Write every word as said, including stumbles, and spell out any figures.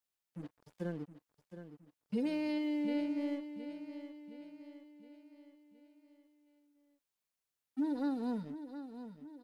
するんです。へえ。うんうんうん。